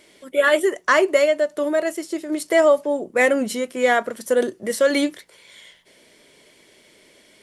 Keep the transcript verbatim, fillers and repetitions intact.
Porque a, a ideia da turma era assistir filmes de terror. Pô, era um dia que a professora deixou livre.